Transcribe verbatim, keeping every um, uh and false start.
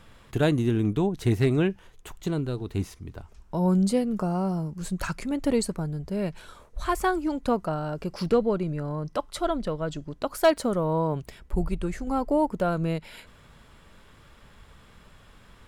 드라이 니들링도 재생을 촉진한다고 돼 있습니다. 언젠가 무슨 다큐멘터리에서 봤는데 화상 흉터가 이렇게 굳어버리면 떡처럼 져가지고 떡살처럼 보기도 흉하고 그 다음에